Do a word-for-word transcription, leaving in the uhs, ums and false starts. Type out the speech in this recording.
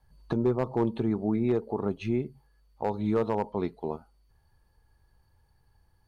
També va contribuir a corregir el guió de la pel·lícula.